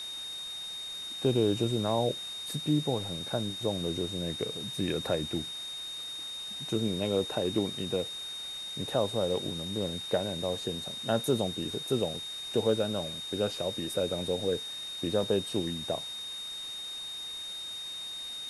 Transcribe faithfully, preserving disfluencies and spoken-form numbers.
对对，就是然后是 B-boy 很看重的就是那个自己的态度，就是你那个态度，你的你跳出来的舞能不能感染到现场？那这种比赛，这种就会在那种比较小比赛当中会比较被注意到。